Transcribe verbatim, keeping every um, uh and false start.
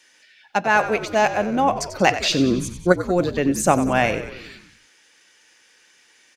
about which there are not collections recorded in some way.